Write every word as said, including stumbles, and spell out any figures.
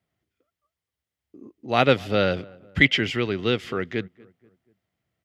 A lot of uh, preachers really live for a good